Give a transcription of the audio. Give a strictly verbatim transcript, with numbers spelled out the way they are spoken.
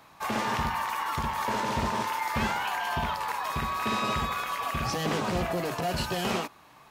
Xander Cook with a touchdown.